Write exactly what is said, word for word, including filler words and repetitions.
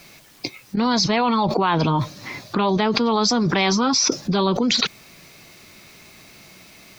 No es veu en el quadre, però el deute de les empreses de la construcció